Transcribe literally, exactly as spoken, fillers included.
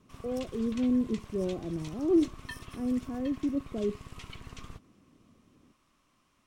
Or even if you're a male, I encourage you to stay